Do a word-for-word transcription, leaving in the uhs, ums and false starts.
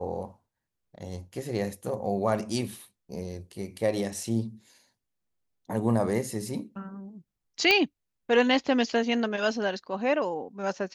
o eh, ¿qué sería esto? O what if, eh, ¿qué, qué haría si alguna vez, sí? Sí? Ah, sí, pero en este me estás diciendo, ¿me vas a dar a escoger o me vas a